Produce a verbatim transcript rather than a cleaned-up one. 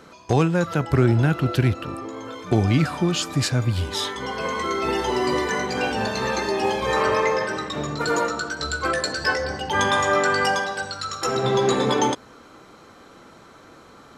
Όλα τα πρωινά του Τρίτου. Ο ήχος της αυγής.